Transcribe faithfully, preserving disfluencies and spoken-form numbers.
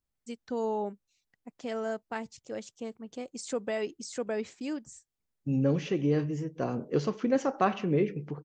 visitou aquela parte que eu acho que é, como é que é? Strawberry, Strawberry Fields? Não cheguei a visitar. Eu só fui nessa parte mesmo,